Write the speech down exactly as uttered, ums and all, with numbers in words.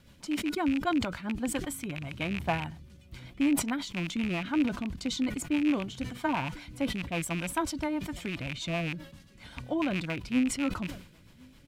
T V young gun dog handlers at the C L A Game Fair. The International Junior Handler Competition is being launched at the fair, taking place on the Saturday of the three-day show. All under eighteens who are comp-